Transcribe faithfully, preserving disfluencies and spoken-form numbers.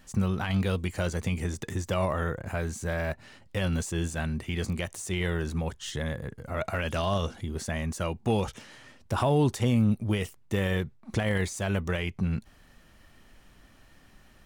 It's a little angle because I think his his daughter has uh, illnesses and he doesn't get to see her as much uh, or, or at all, he was saying. So, but the whole thing with the players celebrating,